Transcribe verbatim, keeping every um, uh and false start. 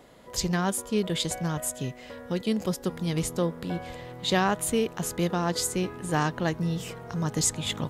třinácti do šestnácti hodin postupně vystoupí žáci a zpěváčci základních a mateřských škol.